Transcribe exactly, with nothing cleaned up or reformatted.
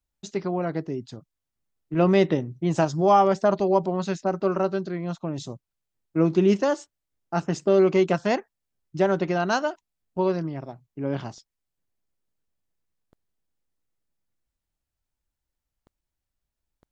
este que vuela que te he dicho. Lo meten, piensas, buah, va a estar todo guapo, vamos a estar todo el rato entretenidos con eso. Lo utilizas, haces todo lo que hay que hacer, ya no te queda nada, juego de mierda, y lo dejas.